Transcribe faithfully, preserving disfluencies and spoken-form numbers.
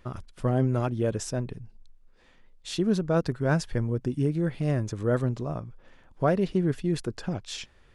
for I am not yet ascended." She was about to grasp him with the eager hands of reverent love. Why did he refuse to touch?